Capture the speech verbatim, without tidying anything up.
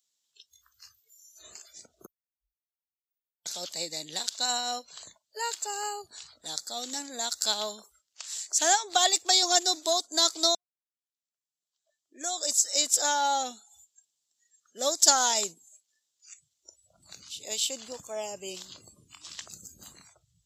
Lakaw tayo din. Lakaw, lakaw, lakaw ng lakaw. Sana balik ba yung ano, boat knock, no? Look, it's, it's, uh, low tide. I should go crabbing.